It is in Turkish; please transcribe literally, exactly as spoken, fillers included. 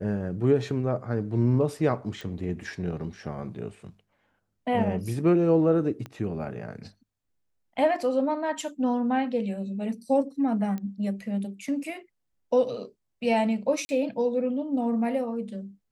Ee, bu yaşımda hani bunu nasıl yapmışım diye düşünüyorum şu an diyorsun. Ee, Evet. bizi böyle yollara da itiyorlar yani. Evet, o zamanlar çok normal geliyordu. Böyle korkmadan yapıyorduk. Çünkü o yani o şeyin olurunun normali oydu.